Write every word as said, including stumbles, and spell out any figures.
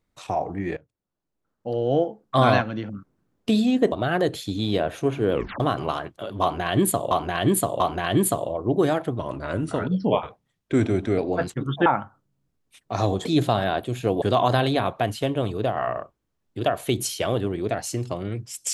考虑。哦，哪两啊。个地方？第一个，我妈的提议啊，说是往南，呃，往南走，往南走，往南走。如果要是往南走的话，南走，对对对，我们就那岂不是啊？啊，我地方呀，就是我觉得澳大利亚办签证有点儿有点儿费钱，我就是有点儿心疼